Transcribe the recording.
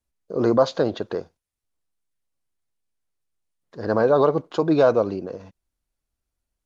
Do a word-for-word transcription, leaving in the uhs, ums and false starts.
Eu leio bastante até. Ainda mais agora que eu sou obrigado ali, né?